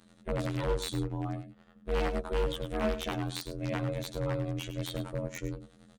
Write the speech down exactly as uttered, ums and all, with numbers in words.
It was a wholesome boy. The other queens were very jealous that the youngest among them should be so fortunate.